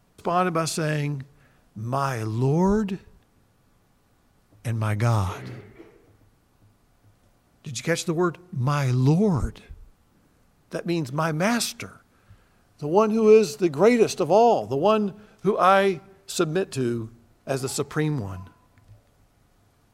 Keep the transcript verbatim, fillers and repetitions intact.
responded by saying, "My Lord and my God." Did you catch the word my Lord? That means my master, the one who is the greatest of all, the one who I submit to as the supreme one.